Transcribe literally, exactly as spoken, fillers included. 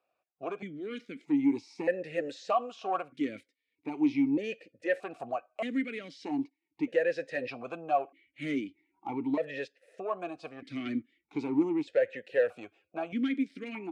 Would it be worth it for you to send him some sort of gift that was unique, different from what everybody else sent, to get his attention with a note, hey, I would love to just four minutes of your time because I really respect you, care for you. Now, you might be throwing